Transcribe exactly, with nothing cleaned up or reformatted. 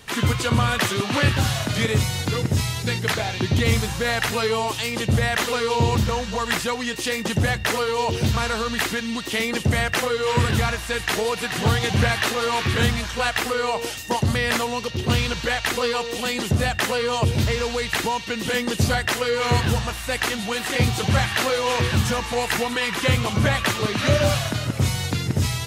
You put your mind to it, get it, don't think about it. The game is bad, play all, ain't it bad, play all. Don't worry, Joey, you change it back, play all. Might have heard me spitting with Kane and Fat, play all. I got it set towards it, bring it back, play all. Bang and clap, play all. Front man no longer playing the back, play all. Playing is that, play all. eight oh eight bumping, bang the track, play all. Want my second win, change the rap, play all. Jump off one man gang, I'm back, play all.